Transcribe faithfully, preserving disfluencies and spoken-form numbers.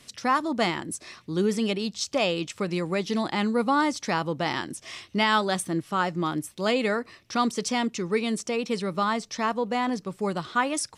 travel bans, losing at each stage for the original and revised travel bans. Now, less than five months later, Trump's attempt to reinstate his revised travel ban is before the highest